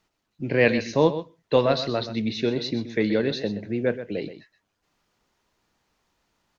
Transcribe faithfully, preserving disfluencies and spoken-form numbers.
Realizó todas las divisiones inferiores en River Plate.